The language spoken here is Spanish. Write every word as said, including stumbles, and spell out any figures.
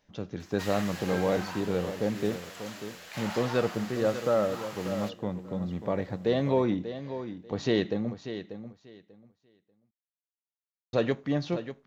mucha tristeza, no te lo voy a decir de repente. Y entonces de repente ya hasta problemas con, con mi pareja tengo y pues sí, tengo, o sea, yo pienso